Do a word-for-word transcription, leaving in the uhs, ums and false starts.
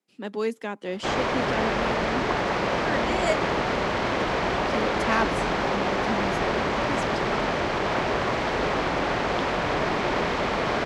My boys got their shit kicked out of them. Sure did. So tabs.